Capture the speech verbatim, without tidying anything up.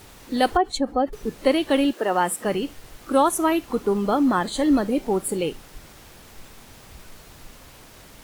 लपतछपत उत्तरेकडील प्रवास करीत क्रॉसव्हाईट कुटुंब मार्शलमध्ये पोचले.